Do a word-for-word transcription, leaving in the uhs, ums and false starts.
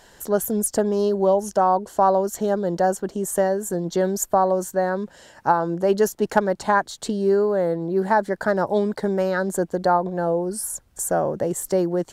listens to me. Will's dog follows him and does what he says, and Jim's follows them. Um, they just become attached to you, and you have your kind of own commands that the dog knows, so they stay with